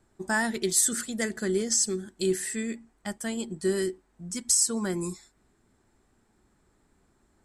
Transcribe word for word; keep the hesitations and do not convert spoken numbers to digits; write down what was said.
Son père, il souffrit d'alcoolisme et fut atteint de dipsomanie.